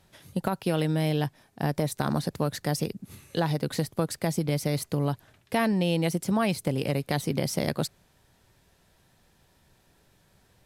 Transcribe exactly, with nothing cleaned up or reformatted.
niin Kaki oli meillä ää, testaamassa, että voiko käsi lähetyksestä, voiko käsideseistä tulla känniin ja sitten se maisteli eri käsidesejä, koska